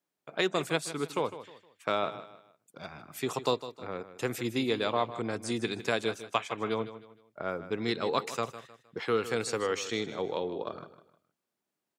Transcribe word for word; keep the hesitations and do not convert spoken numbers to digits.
أيضا في نفس البترول، ففي خطط تنفيذية لأرامكو أنها تزيد الإنتاج إلى ستة عشر مليون برميل أو أكثر بحلول ألفين وسبعة وعشرين أو أو